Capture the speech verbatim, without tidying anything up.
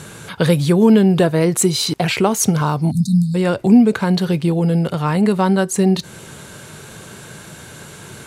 Regionen der Welt sich erschlossen haben und in neue, unbekannte Regionen reingewandert sind.